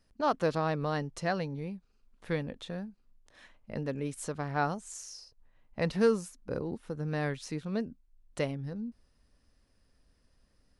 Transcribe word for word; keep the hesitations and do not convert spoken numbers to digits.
Not that I mind telling you. Furniture, and the lease of a house, and his bill for the marriage settlement, damn him.